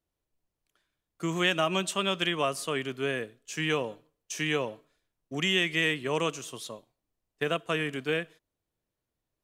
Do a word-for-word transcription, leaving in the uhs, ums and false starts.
그 후에 남은 처녀들이 와서 이르되 주여 주여 우리에게 열어주소서. 대답하여 이르되